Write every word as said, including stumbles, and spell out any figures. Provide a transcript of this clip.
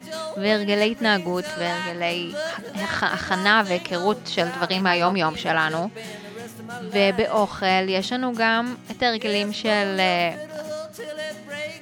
והרגלי התנהגות והרגלי הכנה והיכרות של דברים מהיום יום שלנו. ובאוכל יש לנו גם את הרגלים של